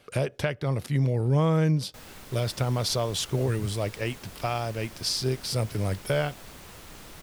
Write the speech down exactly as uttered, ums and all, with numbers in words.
tacked on a few more runs. Last time I saw the score, it was like eight to five, eight to six, something like that.